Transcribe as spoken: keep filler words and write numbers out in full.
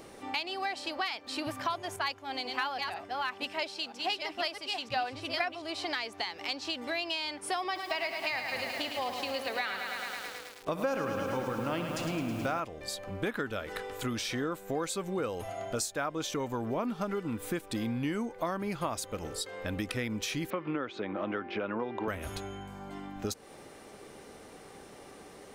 Anywhere she went, she was called the Cyclone in Calico because she'd take the places she'd go and she'd revolutionize them, and she'd bring in so much better care for the people she was around. A veteran of over nineteen battles, Bickerdike, through sheer force of will, established over one hundred fifty new Army hospitals and became Chief of Nursing under General Grant. The